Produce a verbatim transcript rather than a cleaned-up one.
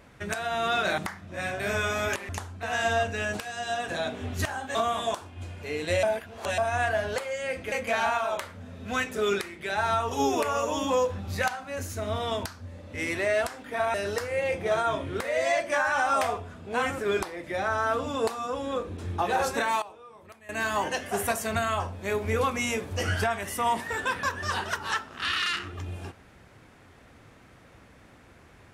Ele é para legal, muito legal. Uh, uh, uh, Jamerson, ele é um cara legal, legal, muito legal. Uh, uh, Alto astral, fenomenal, sensacional. Meu, meu amigo, Jamerson.